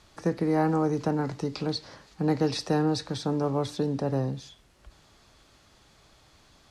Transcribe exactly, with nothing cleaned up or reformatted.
de creant o editant articles en aquells temes que són del vostre interès.